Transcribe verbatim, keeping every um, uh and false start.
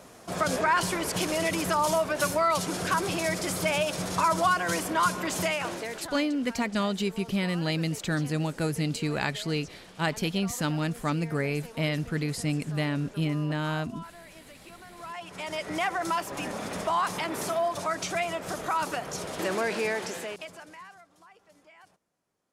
From grassroots communities all over the world who come here to say our water is not for sale. Explain the technology, if you can, in layman's terms, and what goes into actually uh, taking someone from the grave and producing them in... Uh, and it never must be bought and sold or traded for profit. Then we're here to say it's a matter